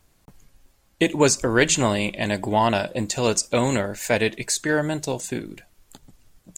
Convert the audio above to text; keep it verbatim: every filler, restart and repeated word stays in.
It was originally an iguana until its owner fed it experimental food.